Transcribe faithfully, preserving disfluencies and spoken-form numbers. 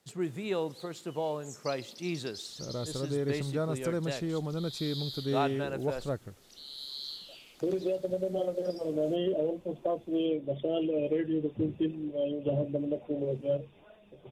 is revealed first of all in Christ Jesus. This is basically our text. God manifested.